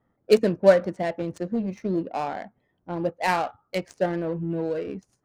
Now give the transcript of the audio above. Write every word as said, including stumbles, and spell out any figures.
it's important to tap into who you truly are um, without external noise.